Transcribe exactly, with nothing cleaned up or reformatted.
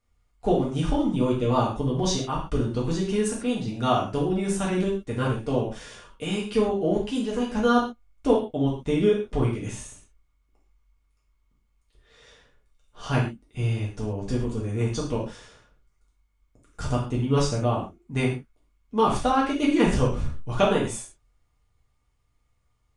こう、日本においては、このもし Apple の独自検索エンジンが導入されるってなると、影響大きいんじゃないかなと思っているポイントです。はい。えーと、ということでね、ちょっと語ってみましたが、ね、まあ、蓋開けてみないとわかんないです。